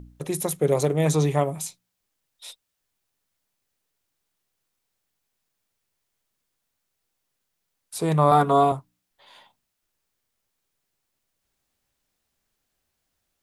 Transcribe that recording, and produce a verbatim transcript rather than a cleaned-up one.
artistas, pero hacerme eso sí jamás. Sí, no da, no da.